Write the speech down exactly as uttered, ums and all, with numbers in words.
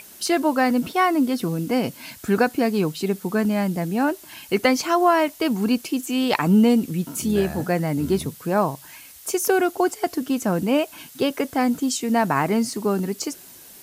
욕실 보관은 피하는 게 좋은데 불가피하게 욕실에 보관해야 한다면 일단 샤워할 때 물이 튀지 않는 위치에 네. 보관하는 게 좋고요. 칫솔을 꽂아두기 전에 깨끗한 티슈나 마른 수건으로 칫솔